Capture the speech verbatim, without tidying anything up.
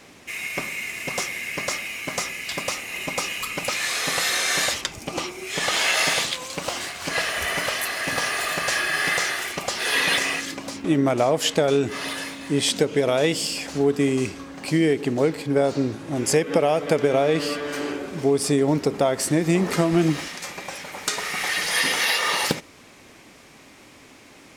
Im Laufstall ist der Bereich, wo die Kühe gemolken werden, ein separater Bereich, wo sie untertags nicht hinkommen.